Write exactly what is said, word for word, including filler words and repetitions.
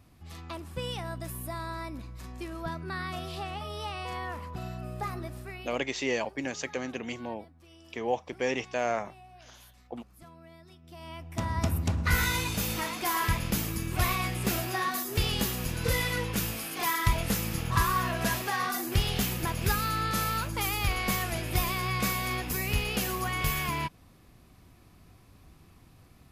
And feel the sun throughout my hair. La verdad que sí, opino exactamente lo mismo que vos, que Pedri está como...